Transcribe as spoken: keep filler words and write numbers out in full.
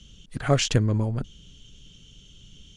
It hushed him a moment.